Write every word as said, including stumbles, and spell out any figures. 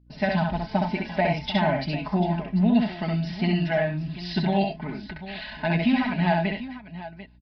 set up a Sussex-based charity called Wolfram Syndrome Support Group. And if you haven't heard of it,